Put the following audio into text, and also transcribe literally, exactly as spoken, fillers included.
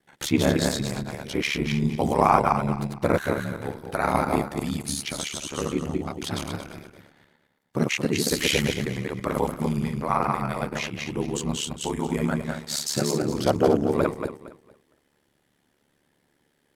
přinést si nějaké řešení, ovládnout trh nebo trávit víc času s rodinou a přáteli. Proč tedy se všemi těmito prvotními plány na lepší budoucnost spojujeme s celou řadou vlivů?